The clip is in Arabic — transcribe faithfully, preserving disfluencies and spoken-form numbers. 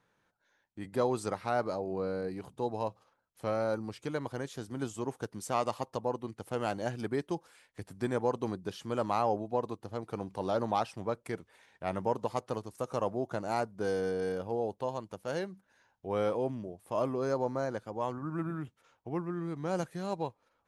يتجوز رحاب او آه، يخطبها. فالمشكله ما كانتش يا زميلي الظروف كانت مساعده، حتى برضه انت فاهم يعني اهل بيته كانت الدنيا برضه متدشمله معاه، وابوه برضه انت فاهم كانوا مطلعينه معاش مبكر. يعني برضه حتى لو تفتكر ابوه كان قاعد آه، هو وطه انت فاهم وامه، فقال له ايه يابا مالك؟ ابوه عامل مالك يابا؟